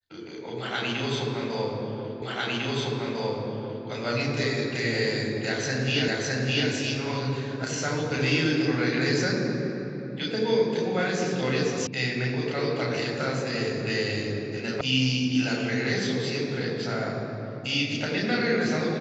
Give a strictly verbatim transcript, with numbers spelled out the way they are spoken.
O maravilloso cuando maravilloso cuando cuando alguien te te te alza el día te alza el día así, ¿no? Haces algo pedido y te lo regresan. Yo tengo tengo varias historias así, eh, me he encontrado tarjetas de de en el y y las regreso siempre, o sea, y y también me ha regresado